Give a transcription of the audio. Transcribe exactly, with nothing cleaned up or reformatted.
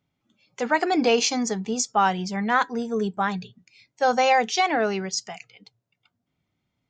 The recommendations of these bodies are not legally binding, though they are generally respected.